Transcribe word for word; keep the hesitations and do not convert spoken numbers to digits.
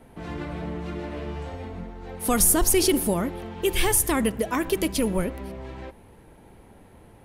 For substation four, it has started the architecture work